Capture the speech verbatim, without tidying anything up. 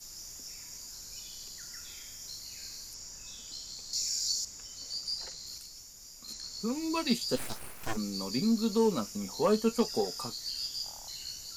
ふんわりした食感のリングドーナツにホワイトチョコをか